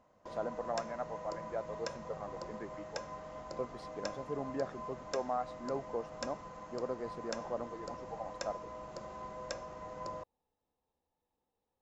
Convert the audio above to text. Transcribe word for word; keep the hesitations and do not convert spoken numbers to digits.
salen por la mañana, pues valen ya todos en torno a los ciento y pico. Entonces, si queremos hacer un viaje un poquito más low cost, ¿no? Yo creo que sería mejor aunque lleguemos un poco más tarde.